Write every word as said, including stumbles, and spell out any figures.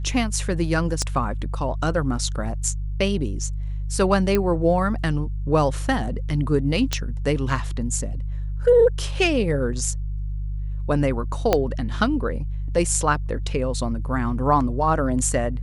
chance for the youngest five to call other muskrats babies. So when they were warm and well-fed and good-natured, they laughed and said, "Who cares?" When they were cold and hungry, they slapped their tails on the ground or on the water and said,